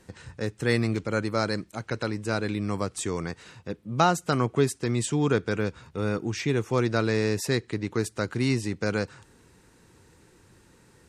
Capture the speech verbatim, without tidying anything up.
eh, training per arrivare a catalizzare l'innovazione. Eh, bastano queste misure per eh, uscire fuori dalle secche di questa crisi, per